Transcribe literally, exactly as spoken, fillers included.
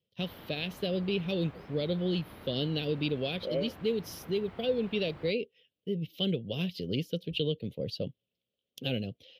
how fast that would be, how incredibly fun that would be to watch. Right. At least they would they would probably wouldn't be that great. They'd be fun to watch at least. That's what you're looking for. So I don't know.